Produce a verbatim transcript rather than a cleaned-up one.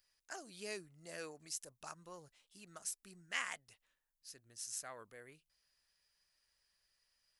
"Oh, you no, Mister Bumble, he must be mad," said Missus Sowerberry.